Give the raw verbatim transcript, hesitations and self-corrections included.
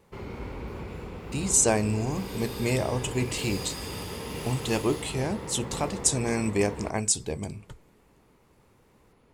Dies sei nur mit mehr Autorität und der Rückkehr zu traditionellen Werten einzudämmen.